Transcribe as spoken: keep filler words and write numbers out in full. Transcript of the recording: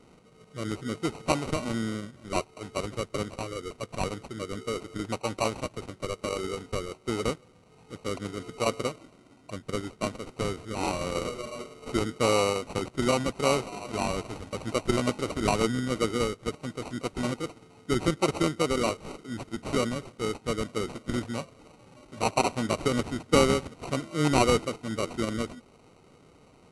Mas estamos en la conferència de premsa de transparència mediante el turisme frontal que se presentarà a l'Agència de Segre, el dos mil vint-i-quatre, entre les distàncies de trenta quilòmetres, seixanta quilòmetres i la de menos de trescientos cincuenta quilòmetres, y el cien por ciento de las inscripciones de estudiantes de ciclismo va para fundaciones y ustedes son una de esas fundaciones